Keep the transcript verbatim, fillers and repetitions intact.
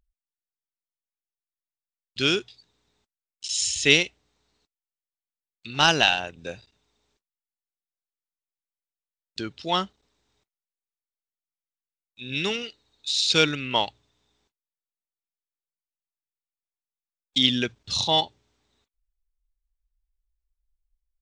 de ces malades. Deux points. Non seulement il prend